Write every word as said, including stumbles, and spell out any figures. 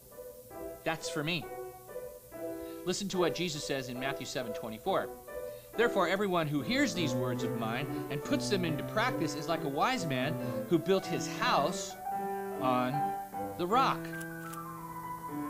That's for me. Listen to what Jesus says in Matthew seven twenty-four. Therefore, everyone who hears these words of mine and puts them into practice is like a wise man who built his house on the rock.